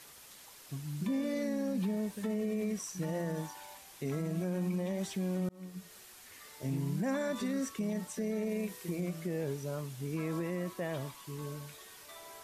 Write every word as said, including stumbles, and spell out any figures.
Familiar faces in the next room, and I just can't take it 'cause I'm here without you.